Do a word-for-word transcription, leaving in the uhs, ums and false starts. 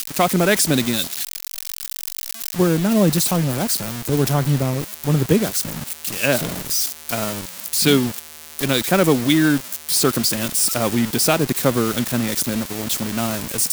We're talking about X-Men again. We're not only just talking about X-Men, but we're talking about one of the big X-Men. Yes. Uh, so, in a kind of a weird circumstance, uh, we decided to cover Uncanny X-Men number one twenty-nine as